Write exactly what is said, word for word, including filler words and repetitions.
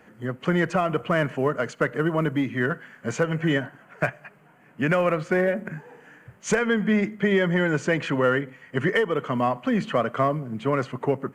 You have plenty of time to plan for it. I expect everyone to be here at seven p m You know what I'm saying? seven p m here in the sanctuary. If you're able to come out, please try to come and join us for corporate